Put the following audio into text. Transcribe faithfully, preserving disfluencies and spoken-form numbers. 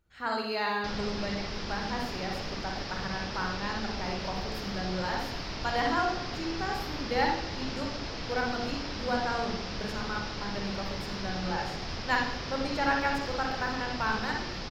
hal yang belum banyak dibahas ya seputar ketahanan pangan terkait covid sembilan belas. Padahal kita sudah hidup kurang lebih dua tahun bersama pandemi covid sembilan belas. Nah, membicarakan seputar ketahanan pangan